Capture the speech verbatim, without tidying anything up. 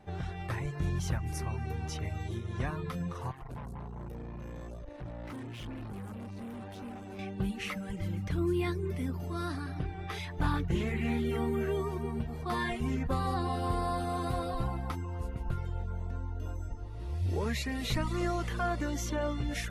爱你像从前一样好。你说的同样的话，把别人拥入怀抱。我身上有他的香水。